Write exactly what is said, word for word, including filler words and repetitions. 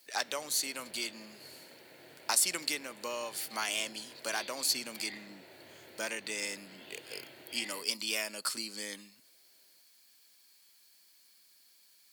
I don't see them getting. I see them getting above Miami, but I don't see them getting better than, you know, Indiana, Cleveland.